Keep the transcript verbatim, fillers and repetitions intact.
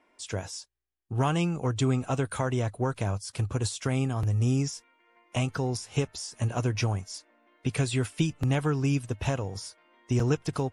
stress. Running or doing other cardiac workouts can put a strain on the knees, ankles, hips, and other joints. Because your feet never leave the pedals, the elliptical